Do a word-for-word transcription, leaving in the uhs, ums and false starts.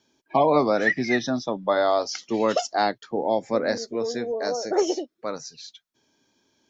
However, accusations of bias towards acts who offer exclusive access persist.